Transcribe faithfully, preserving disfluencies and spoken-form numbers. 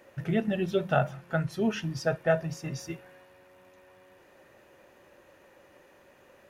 Конкретный результат к концу шестьдесят пятой сессии.